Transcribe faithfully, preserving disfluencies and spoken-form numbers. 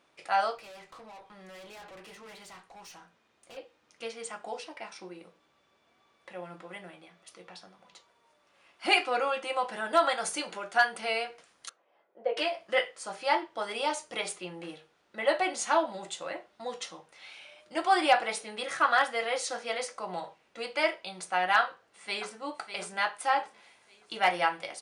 que es como, Noelia, ¿por qué subes esa cosa? ¿Eh? ¿Qué es esa cosa que has subido? Pero bueno, pobre Noelia, me estoy pasando mucho. Y por último, pero no menos importante, ¿de qué red social podrías prescindir? Me lo he pensado mucho, ¿eh? Mucho. No podría prescindir jamás de redes sociales como Twitter, Instagram, Facebook, Snapchat y variantes.